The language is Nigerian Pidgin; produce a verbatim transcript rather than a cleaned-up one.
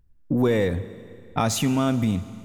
Well, as human being,